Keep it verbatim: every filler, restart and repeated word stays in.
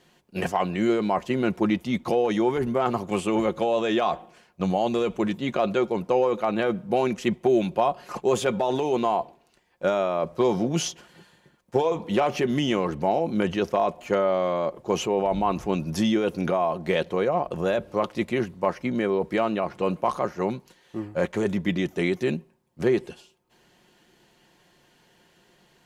Në fa mënyrë marrëtimin politik ka jo vetëm brenda Kosovës, ka edhe jashtë. Në mandë dhe politika ndërkombëtare kanë herë bojnë kësi pompa ose ballona provus, por ja që mirë është bo, me gjithat që Kosova ma në fund nxirret nga getoja dhe praktikisht Bashkimi Evropian ja shton pak a shumë mm. kredibilitetin vetës.